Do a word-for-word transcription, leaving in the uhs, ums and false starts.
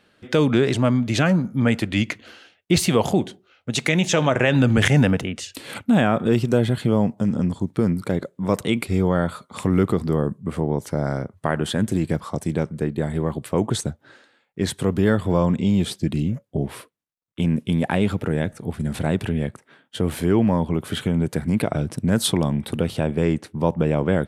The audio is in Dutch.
methode is mijn designmethodiek, is die wel goed? Want je kan niet zomaar random beginnen met iets. Nou ja, weet je, daar zeg je wel een, een goed punt. Kijk, wat ik heel erg gelukkig door bijvoorbeeld uh, een paar docenten die ik heb gehad, die, dat, die daar heel erg op focusten, is probeer gewoon in je studie of in, in je eigen project of in een vrij project zoveel mogelijk verschillende technieken uit. Net zolang totdat jij weet wat bij jou werkt.